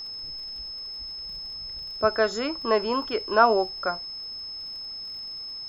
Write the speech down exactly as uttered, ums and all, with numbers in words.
покажи новинки на окко